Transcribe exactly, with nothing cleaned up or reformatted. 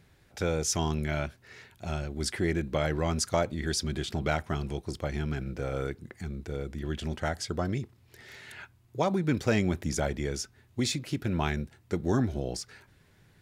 Uh, song uh, uh, was created by Ron Scott. You hear some additional background vocals by him, and uh, and uh, the original tracks are by me. While we've been playing with these ideas, we should keep in mind that wormholes